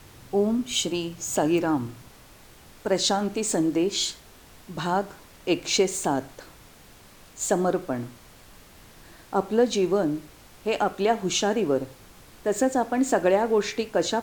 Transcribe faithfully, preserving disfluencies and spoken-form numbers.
ओम श्री साईराम. प्रशांती संदेश भाग एकशे सात. समर्पण. आपलं जीवन हे आपल्या हुशारीवर, तसंच आपण सगळ्या गोष्टी कशा